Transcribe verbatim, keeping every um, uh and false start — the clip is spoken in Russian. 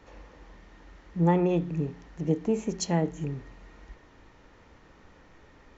намедни две тысячи один